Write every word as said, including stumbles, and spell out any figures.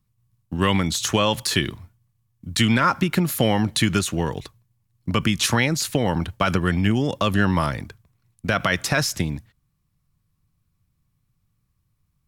Romans twelve two. Do not be conformed to this world, but be transformed by the renewal of your mind, that by testing